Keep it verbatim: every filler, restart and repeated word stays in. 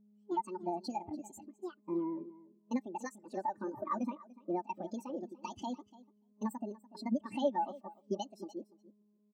En dat zijn nog de chillere producten, zeg maar. Ja. Um, en dat vind ik best lastig, want je wilt ook gewoon goed ouder zijn. Je wilt er voor je kind zijn, je wilt die tijd geven. En als, dat er, als je dat niet kan geven, of, of je bent er soms niet,